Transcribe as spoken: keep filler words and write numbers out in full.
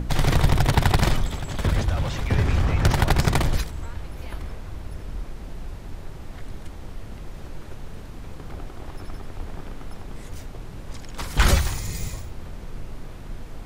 Establishing U A V data spots.